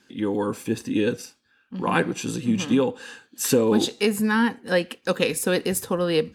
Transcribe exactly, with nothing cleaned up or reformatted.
your fiftieth mm-hmm. ride, which was a huge mm-hmm. deal. So, which is not like, okay, so it is totally a,